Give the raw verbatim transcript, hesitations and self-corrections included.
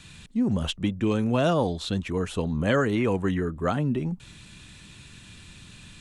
You must be doing well, since you're so merry over your grinding.